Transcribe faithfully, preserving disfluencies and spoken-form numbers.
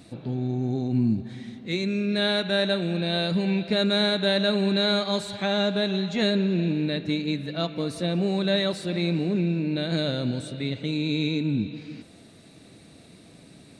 إنا بلوناهم كما بلونا أصحاب الجنة إذ أقسموا ليصرمنها مصبحين